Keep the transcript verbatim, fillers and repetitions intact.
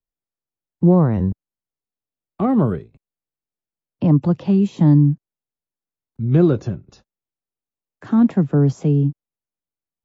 Warren. Armory. Implication. Militant. Controversy.